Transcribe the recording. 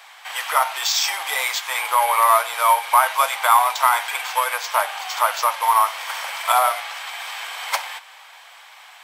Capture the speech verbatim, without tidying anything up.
You've got this shoegaze thing going on, you know, My Bloody Valentine, Pink Floyd type type stuff going on. Um,